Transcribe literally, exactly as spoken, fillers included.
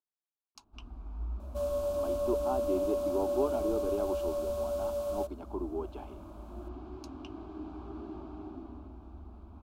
Maitũ anjĩrire igongona rĩothe rĩa gũcokia mwana no nginya kũrugwo njahĩ.